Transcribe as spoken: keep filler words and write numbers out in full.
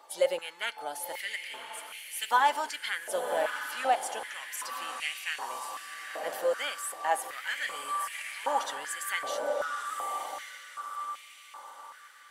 living in Negros, the Philippines, survival depends on growing a few extra crops to feed their families. And for this, as for other needs, water is essential.